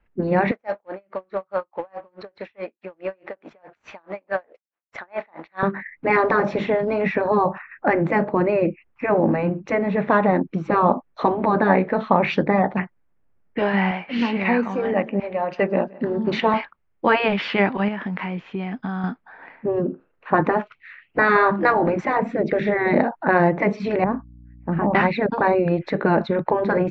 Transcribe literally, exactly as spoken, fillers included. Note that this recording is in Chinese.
你要是在国内工作和国外工作，就是有没有一个比较强的一个强烈反差？没想到其实那个时候，呃，你在国内，是我们真的是发展比较蓬勃的一个好时代吧，对，蛮是开心的我们，跟你聊这个。嗯，你嗯，说。我也是，我也很开心啊。嗯，好的，那那我们下次就是呃再继续聊，然好的，后还是嗯关于这个就是工作的一